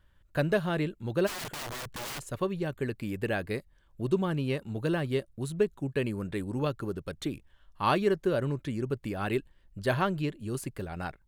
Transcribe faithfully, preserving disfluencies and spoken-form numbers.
கந்தஹாரில் முகலாயர்கள் வீழ்த்திய சஃபவிய்யாக்களுக்கு எதிராக உதுமானிய முகலாய உஸ்பெக் கூட்டணி ஒன்றை உருவாக்குவது பற்றி ஆயிரத்து அறுநூற்று இருபத்தி ஆறில் ஜஹாங்கீர் யோசிக்கலானார்.